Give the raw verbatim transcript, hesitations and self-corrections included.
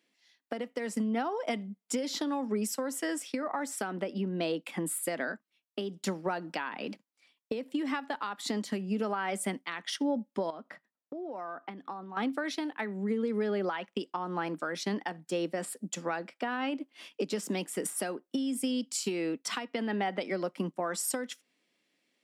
But if there's no additional resources, here are some that you may consider. A drug guide. If you have the option to utilize an actual book or an online version, I really, really like the online version of Davis Drug Guide. It just makes it so easy to type in the med that you're looking for, search